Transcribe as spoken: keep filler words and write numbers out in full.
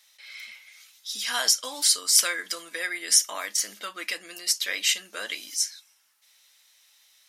He has also served on various arts and public administration bodies.